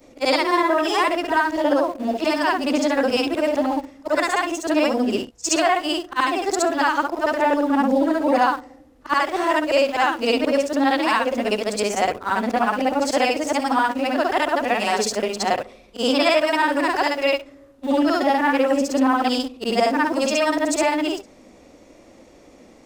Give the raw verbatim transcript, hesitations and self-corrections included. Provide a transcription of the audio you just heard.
తెలంగాణలోని అటవీ ప్రాంతాలలో ముఖ్యంగా గిరిజనులు ఎంపికను కొనసాగిస్తూనే ఉంది. చివరికి అనేక చోట్ల హక్కు పత్రాలు ఉన్న భూములు కూడా హరితహారం పేరిట గెలిపిస్తున్నారని ఆవేదన వ్యక్తం చేశారు. అనంతరం అఖిలపక్ష రైతు సంఘం ఆధ్వర్యంలో కరపత్రాన్ని ఆవిష్కరించారు. ఈ నెల ఇరవై నాలుగున కలెక్టరేట్ ముందు ధర్నా నిర్వహిస్తున్నామని, ఈ ధర్నాకు విజయవంతం చేయాలని